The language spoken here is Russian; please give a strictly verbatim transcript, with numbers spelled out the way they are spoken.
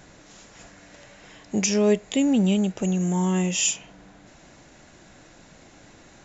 джой ты меня не понимаешь